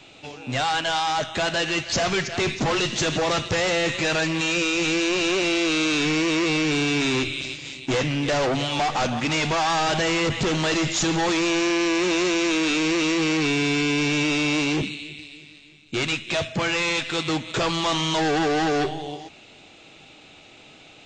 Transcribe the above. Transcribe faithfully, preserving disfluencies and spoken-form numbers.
ഞാൻ ആ കതക് ചവിട്ടി പൊളിച്ച് പുറത്തേക്ക് ഇറങ്ങി. എന്റെ ഉമ്മ അഗ്നിബാധയേറ്റ് മരിച്ചുപോയി. എനിക്കപ്പോഴേക്ക് ദുഃഖം വന്നു.